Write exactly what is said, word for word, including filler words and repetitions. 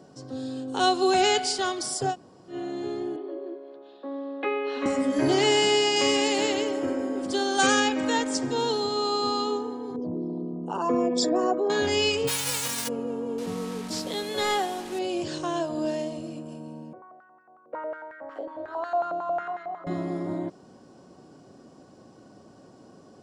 of which I'm certain. I've lived a life that's full. I travel each and every highway, and all